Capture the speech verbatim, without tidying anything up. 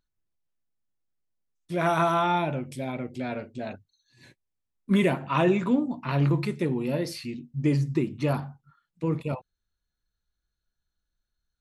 Claro, claro, claro, claro. Mira, algo, algo que te voy a decir desde ya, porque